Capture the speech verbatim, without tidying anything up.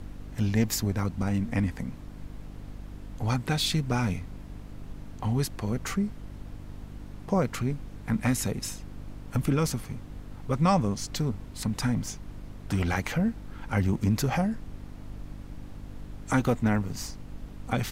and lives without buying anything. What does she buy? Always poetry? Poetry and essays and philosophy, but novels too, sometimes. Do you like her? Are you into her? I got nervous. I